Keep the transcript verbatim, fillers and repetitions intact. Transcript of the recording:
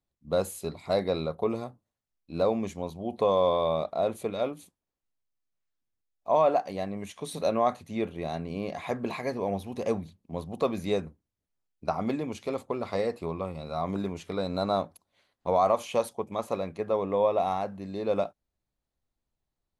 بس الحاجة اللي اكلها لو مش مظبوطة الف الالف. اه لا، يعني مش قصة انواع كتير، يعني ايه، احب الحاجة تبقى مظبوطة قوي، مظبوطة بزيادة. ده عامل لي مشكلة في كل حياتي والله، يعني ده عامل لي مشكلة ان انا ما بعرفش اسكت مثلا كده، واللي هو لا اعدي الليلة لا.